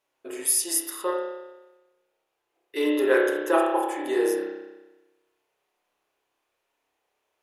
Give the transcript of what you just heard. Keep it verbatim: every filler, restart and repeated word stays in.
du sistre et de la guitare portugaise.